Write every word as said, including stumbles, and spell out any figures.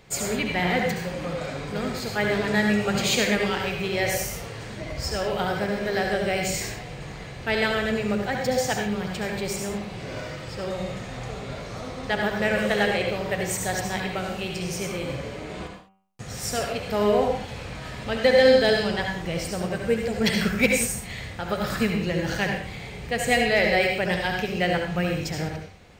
It's really bad, no? So, kailangan namin mag-share ng mga ideas. So, uh, ganun talaga, guys. Kailangan namin mag-adjust sa aming mga charges, no? So, dapat meron talaga ikaw ka-discuss na ibang agency din. So, ito, magdadaldal mo na, guys, no? Magkakwento mo na ako, guys, habang ako yung maglalakad. Kasi ang lalay pa ng aking lalakbay, charot.